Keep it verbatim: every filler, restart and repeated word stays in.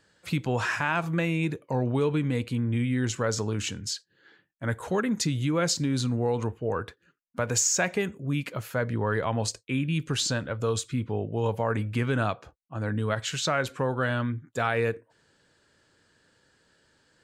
people have made or will be making New Year's resolutions. And according to U S News and World Report, by the second week of February, almost eighty percent of those people will have already given up on their new exercise program, diet.